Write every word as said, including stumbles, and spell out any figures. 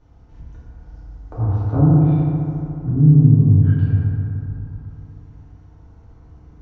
поставь мимимишки